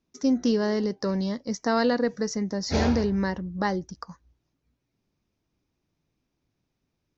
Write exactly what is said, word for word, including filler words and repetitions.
distintiva de Letonia estaba la representación del mar Báltico.